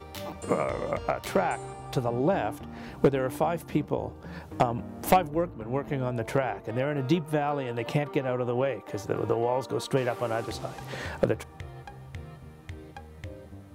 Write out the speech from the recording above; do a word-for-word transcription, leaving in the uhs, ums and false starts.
uh, a track to the left where there are five people, um, five workmen working on the track, and they're in a deep valley and they can't get out of the way because the, the walls go straight up on either side of the track.